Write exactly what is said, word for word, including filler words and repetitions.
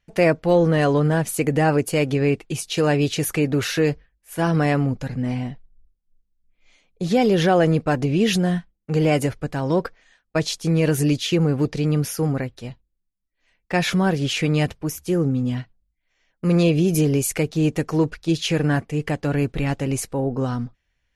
Эта полная луна всегда вытягивает из человеческой души самое муторное. Я лежала неподвижно, глядя в потолок, почти неразличимый в утреннем сумраке. Кошмар еще не отпустил меня. Мне виделись какие-то клубки черноты, которые прятались по углам.